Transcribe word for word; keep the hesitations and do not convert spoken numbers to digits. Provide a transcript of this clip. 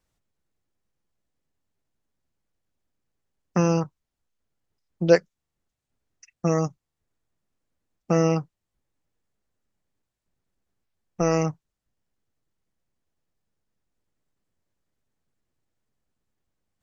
हम्म। देख। हम्म। हम्म। हम्म।